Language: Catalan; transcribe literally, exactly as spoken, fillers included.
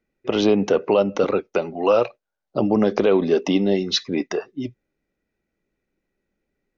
Presenta planta rectangular amb una creu llatina inscrita i